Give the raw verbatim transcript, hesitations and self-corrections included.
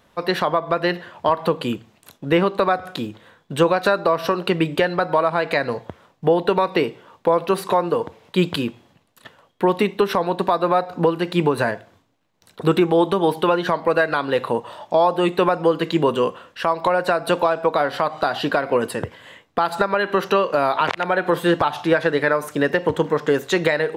মতে স্বভাববাদের অর্থ কী? দেহত্ববাদ কী? যোগাচার দর্শনকে বিজ্ঞানবাদ বলা হয় কেন? বৌদ্ধ মতে পঞ্চস্কন্দ কী কী? প্রতীত্ব সমতপাদবাদ বলতে কী বোঝায়? দুটি বৌদ্ধ বস্তুবাদী সম্প্রদায়ের নাম লেখো। অদ্বৈতবাদ বলতে কী বোঝো? শঙ্করাচার্য কয় প্রকার সত্তা স্বীকার করেছেন? পাঁচ নম্বরের প্রশ্ন, আট নম্বরের প্রশ্ন যে পাঁচটি আসে দেখে নাও স্ক্রিনেতে। প্রথম প্রশ্ন এসছে জ্ঞানের